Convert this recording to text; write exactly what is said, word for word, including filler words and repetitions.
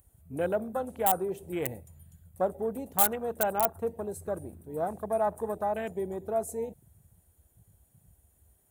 निलंबन के आदेश दिए हैं। परपोटी थाने में तैनात थे पुलिसकर्मी। तो यह अहम खबर आपको बता रहे हैं बेमेतरा से।